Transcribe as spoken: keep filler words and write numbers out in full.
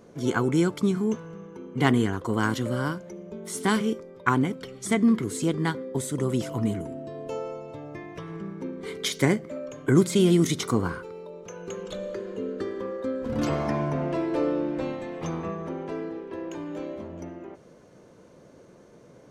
Dí audioknihu Daniela Kovářová Vztahy Anet sedm plus jedna osudových omylů. Čte Lucie Juřičková.